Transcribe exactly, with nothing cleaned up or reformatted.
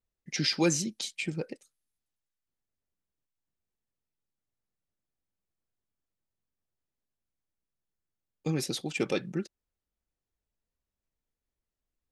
Tu choisis qui tu veux être. Ouais, mais ça se trouve, tu vas pas être bleu.